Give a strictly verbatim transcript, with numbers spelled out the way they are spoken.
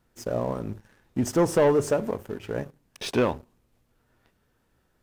sell, and you'd still sell the subwoofers, right? Still.